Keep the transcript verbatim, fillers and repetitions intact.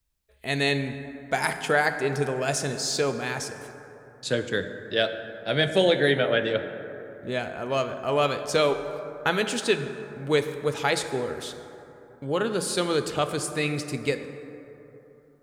and then backtracked into the lesson is so massive. So true. Yep. I'm in full agreement with you. Yeah, I love it. I love it. So I'm interested with, with high schoolers. What are the, some of the toughest things to get